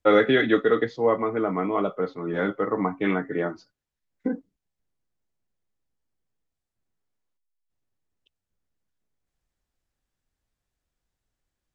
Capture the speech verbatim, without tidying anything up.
La verdad es que yo, yo creo que eso va más de la mano a la personalidad del perro más que en la crianza.